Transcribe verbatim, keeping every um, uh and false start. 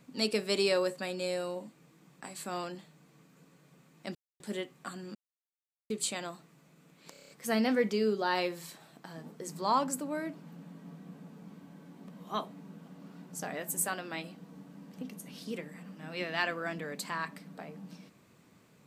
make a video with my new iPhone and put it on my YouTube channel. Because I never do live, uh, is vlogs the word? Whoa. Sorry, that's the sound of my, I think it's a heater. I don't know, either that or we're under attack by